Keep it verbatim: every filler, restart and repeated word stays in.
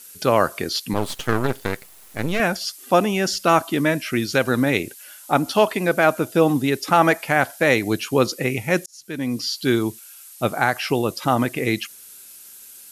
darkest, most horrific, and yes, funniest documentaries ever made. I'm talking about the film The Atomic Cafe, which was a head-spinning stew of actual atomic age